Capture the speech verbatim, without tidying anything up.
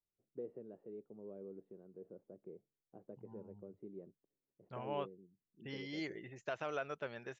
ves en la serie cómo va evolucionando eso hasta que, hasta que se Mm. reconcilian. Está No, bien sí, interesante. y si estás hablando también de